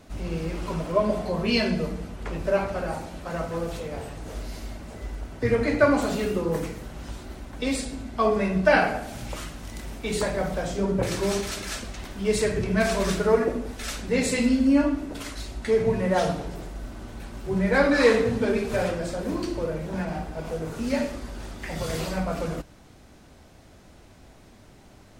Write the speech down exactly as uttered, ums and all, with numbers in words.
eh, como que vamos corriendo detrás para, para poder llegar. Pero ¿qué estamos haciendo hoy? Es aumentar esa captación precoz y ese primer control de ese niño que es vulnerable. Vulnerable desde el punto de vista de la salud, por alguna patología o por alguna patología.